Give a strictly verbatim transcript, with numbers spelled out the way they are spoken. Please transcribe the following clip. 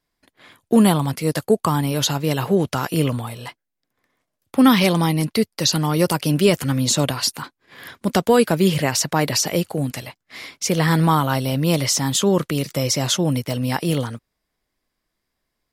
Unelmat, joita kukaan ei osaa vielä huutaa ilmoille. Punahelmainen tyttö sanoo jotakin Vietnamin sodasta, mutta poika vihreässä paidassa ei kuuntele, sillä hän maalailee mielessään suurpiirteisiä suunnitelmia illan